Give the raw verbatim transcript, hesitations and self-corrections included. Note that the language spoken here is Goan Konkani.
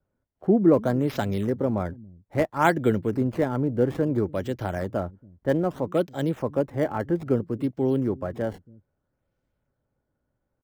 खूब लोकांनी सांगिल्लेप्रमाण, हे आठ गणपतींचें आमी दर्शन घेवपाचें थारायता, तेन्ना फकत आनी फकत हे आठच गणपती पळोवन येवपाचें आसता.